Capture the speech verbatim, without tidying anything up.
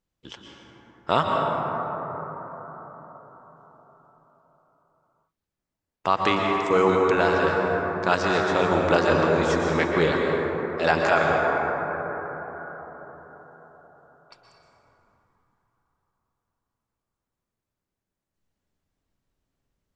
¿Ah? Papi, fue un placer. Casi sexual, fue un placer, Mauricio. Se me cuida. El encargo.